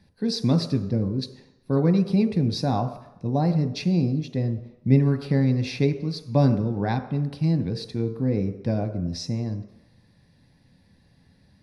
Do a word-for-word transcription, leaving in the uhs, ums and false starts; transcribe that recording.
Chris must have dozed, for when he came to himself, the light had changed, and men were carrying a shapeless bundle wrapped in canvas to a grave dug in the sand.